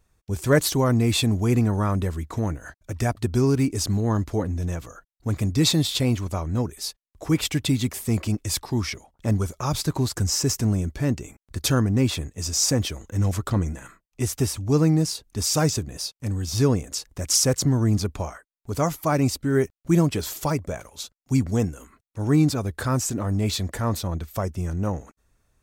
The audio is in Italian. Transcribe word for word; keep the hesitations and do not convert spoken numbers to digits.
With threats to our nation waiting around every corner, adaptability is more important than ever. When conditions change without notice, quick strategic thinking is crucial. And with obstacles consistently impending, determination is essential in overcoming them. It's this willingness, decisiveness, and resilience that sets Marines apart. With our fighting spirit, we don't just fight battles, we win them. Marines are the constant our nation counts on to fight the unknown.